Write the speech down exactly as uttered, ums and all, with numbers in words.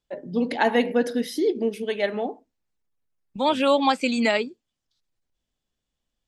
Donc, avec votre fille, bonjour également. Bonjour, moi c'est Linoï.